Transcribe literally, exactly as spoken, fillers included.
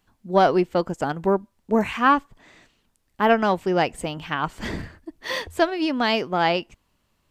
what we focus on. We're, we're half, I don't know if we like saying half. Some of you might like